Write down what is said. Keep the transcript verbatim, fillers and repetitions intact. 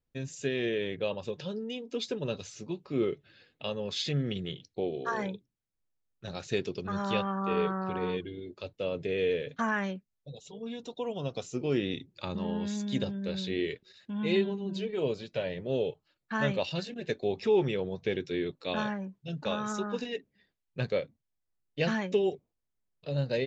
先生が、まあ、その担任としてもなんかすごく、あの、親身に、はい。こう、なんか生徒と向き合ってくれある方で、あ、はい。なんかそういうところもなんかすごい、あうーの、好きだったん。し、うー英語の授ん。業自体も、なんかはい。初めてこう、興味を持てるというか、はい。なんかそこあで、なんか、やあ、はい。っと、あなんか